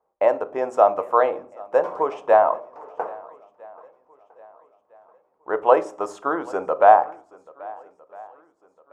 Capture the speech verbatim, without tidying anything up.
and the pins on the frame, then push down. Replace the screws in the back.